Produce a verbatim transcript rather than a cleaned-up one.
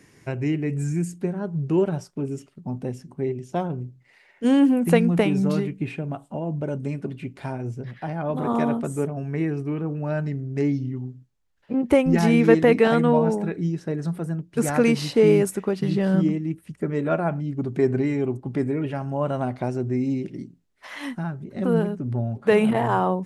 dele é desesperador as coisas que acontecem com ele, sabe? Uhum, Tem você um episódio entende. que chama Obra Dentro de Casa. Aí a obra que era para Nossa, durar um mês dura um ano e meio. E entendi. aí Vai ele, aí pegando mostra isso, aí eles vão fazendo os piada de que, clichês do de que cotidiano. ele fica melhor amigo do pedreiro, que o pedreiro já mora na casa dele, sabe? É Ah, muito bom, bem cara. real.